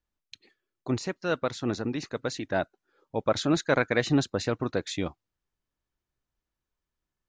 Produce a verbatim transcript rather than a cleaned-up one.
Concepte de persones amb discapacitat o persones que requereixen especial protecció.